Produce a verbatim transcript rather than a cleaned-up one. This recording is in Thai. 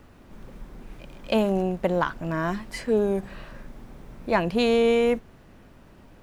เองเป็นหลักนะคืออย่างที่